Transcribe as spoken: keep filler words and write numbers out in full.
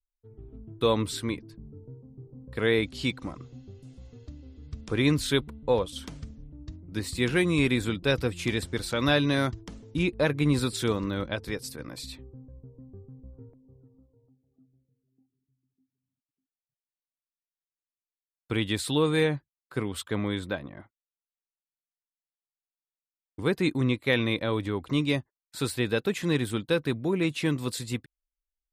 Том Смит, Крейг Хикман. Принцип ОЗ. Достижение результатов через персональную и организационную ответственность. Предисловие к русскому изданию. В этой уникальной аудиокниге сосредоточены результаты более чем двадцати